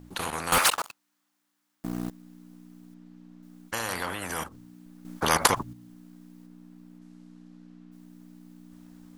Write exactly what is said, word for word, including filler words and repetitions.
Dove? Eh, capito? La po-